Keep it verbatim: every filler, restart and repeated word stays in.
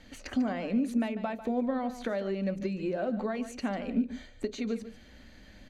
claims made by former Australian of the Year, Grace Tame, that she was